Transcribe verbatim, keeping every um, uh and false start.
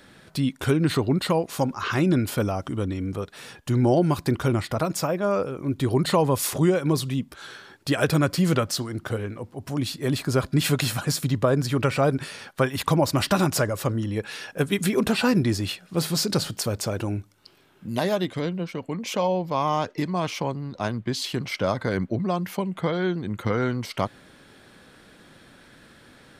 die Kölnische Rundschau vom Heinen Verlag übernehmen wird. Dumont macht den Kölner Stadtanzeiger und die Rundschau war früher immer so die, die Alternative dazu in Köln, ob, obwohl ich ehrlich gesagt nicht wirklich weiß, wie die beiden sich unterscheiden, weil ich komme aus einer Stadtanzeigerfamilie. Wie, wie unterscheiden die sich? Was, was sind das für zwei Zeitungen? Naja, die Kölnische Rundschau war immer schon ein bisschen stärker im Umland von Köln. In Köln Stadt